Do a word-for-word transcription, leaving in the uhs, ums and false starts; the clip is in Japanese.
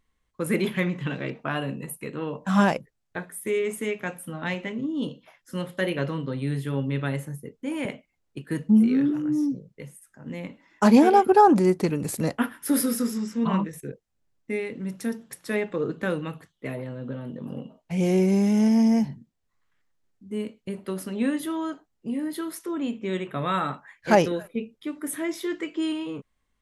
小競り合いみたいなのがいっぱいあるんですけど、はい。学生生活の間にそのふたりがどんどん友情を芽生えさせていくっうーていう話ん。ですかね。アリアナ・グで、ランデ出てるんですね。あ、そうそうそうそうそうなんあ、です。で、めちゃくちゃやっぱ歌うまくって、アリアナ・グランデも。へえ。で、えっと、その友情、友情ストーリーっていうよりかは、えはい。っと、結局最終的